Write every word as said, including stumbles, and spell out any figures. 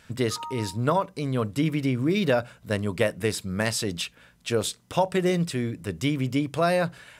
disc is not in your D V D reader, then you'll get this message. Just pop it into the D V D player